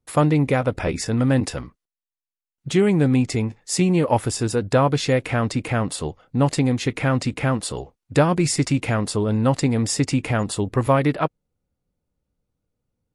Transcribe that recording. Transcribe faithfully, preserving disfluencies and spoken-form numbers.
funding gather pace and momentum. During the meeting, senior officers at Derbyshire County Council, Nottinghamshire County Council, Derby City Council and Nottingham City Council provided up